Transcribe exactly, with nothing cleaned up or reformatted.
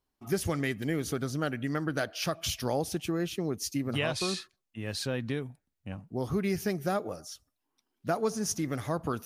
This one made the news, so it doesn't matter. Do you remember that Chuck Stroll situation with Stephen yes. Harper? Yes, I do. Yeah. Well, who do you think that was? That wasn't Stephen Harper